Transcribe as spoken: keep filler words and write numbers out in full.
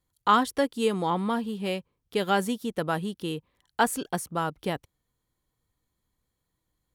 آج تک یہ معمہ ہی ہے کہ غازی کی تباہی کے اصل اسباب کیا تھے ۔